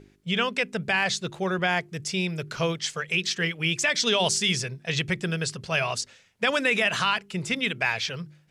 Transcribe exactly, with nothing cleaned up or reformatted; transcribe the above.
You don't get to bash the quarterback, the team, the coach for eight straight weeks, actually all season, as you picked them to miss the playoffs. Then when they get hot, continue to bash them.